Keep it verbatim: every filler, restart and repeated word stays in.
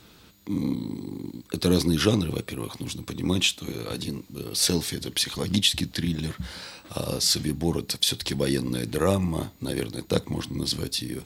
это разные жанры, во-первых. Нужно понимать, что один «Селфи» – это психологический триллер, а «Собибор» – это все-таки военная драма, наверное, так можно назвать ее.